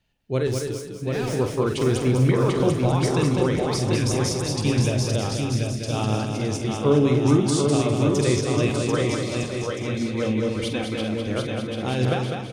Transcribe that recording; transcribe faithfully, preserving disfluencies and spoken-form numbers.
What is, what is now referred to as the Miracle Boston Grapes. This is the team that uh, uh, is the early roots of today's plant grape. When you really snap there, uh,